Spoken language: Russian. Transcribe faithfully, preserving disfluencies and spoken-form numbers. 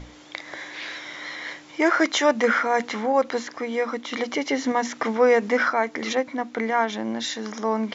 Я хочу отдыхать, в отпуск уехать, улететь из Москвы, отдыхать, лежать на пляже, на шезлонге.